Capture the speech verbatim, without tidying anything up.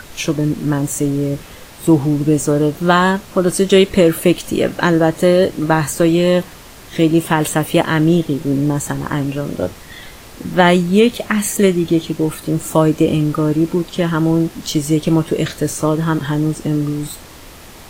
شو به منصه ظهور بذاره و خلاصه جای پرفکتیه. البته بحثای خیلی فلسفی عمیقی بود مثلا انجام داد. و یک اصل دیگه که گفتیم فایده انگاری بود که همون چیزیه که ما تو اقتصاد هم هنوز امروز